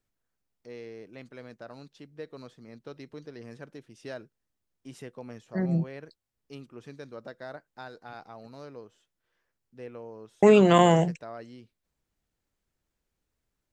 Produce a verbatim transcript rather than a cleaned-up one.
eh, le implementaron un chip de conocimiento tipo inteligencia artificial y se comenzó a Ujú. mover, incluso intentó atacar al- a, a uno de los, de los Uy, militares que no. estaba allí.